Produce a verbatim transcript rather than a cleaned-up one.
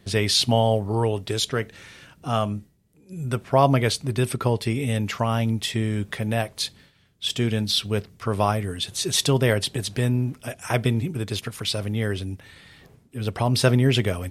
It's a small rural district. Um, the problem, I guess, the difficulty in trying to connect students with providers, it's, it's still there. It's it's been I've been with the district for seven years, and it was a problem seven years ago.